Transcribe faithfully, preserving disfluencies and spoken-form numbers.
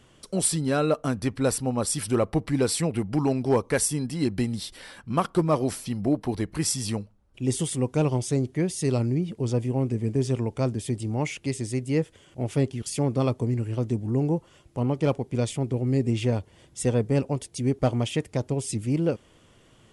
On signale un déplacement massif de la population de Boulongo à Kassindi et Beni. Marc Marofimbo pour des précisions. Les sources locales renseignent que c'est la nuit, aux environs des vingt-deux heures locales de ce dimanche, que ces E D F ont fait incursion dans la commune rurale de Boulongo pendant que la population dormait déjà. Ces rebelles ont tué par machette quatorze civils.